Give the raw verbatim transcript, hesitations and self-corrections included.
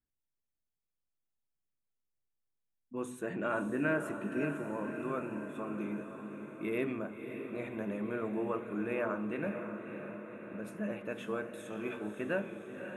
بص، احنا عندنا سكتين في موضوع الفوندي ده. يا اما ان احنا نعمله جوه الكلية عندنا، بس ده هيحتاج شوية تصاريح وكده.